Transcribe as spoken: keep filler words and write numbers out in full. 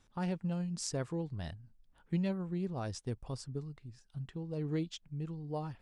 I have known several men who never realized their possibilities until they reached middle life.